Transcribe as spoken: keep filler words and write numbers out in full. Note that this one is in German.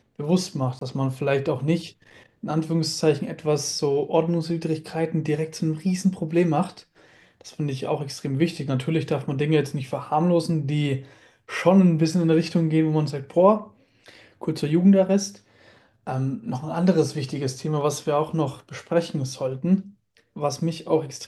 bewusst macht, dass man vielleicht auch nicht in Anführungszeichen etwas so Ordnungswidrigkeiten direkt zu einem Riesenproblem macht. Das finde ich auch extrem wichtig. Natürlich darf man Dinge jetzt nicht verharmlosen, die schon ein bisschen in eine Richtung gehen, wo man sagt, boah, kurzer Jugendarrest. Ähm, noch ein anderes wichtiges Thema, was wir auch noch besprechen sollten, was mich auch extrem